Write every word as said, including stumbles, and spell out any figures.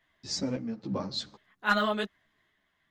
De saneamento básico. Ah, normalmente